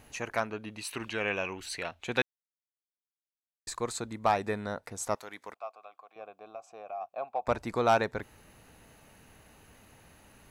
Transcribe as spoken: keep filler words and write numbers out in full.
cercando di distruggere la Russia. C'è da il discorso di Biden, che è stato riportato dal Corriere della Sera, è un po' particolare perché